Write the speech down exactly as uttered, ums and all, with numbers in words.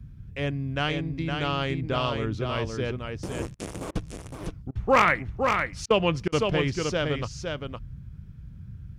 and ninety-nine dollars, and I said, and I said, right, right. Someone's gonna Someone's pay gonna seven, pay seven.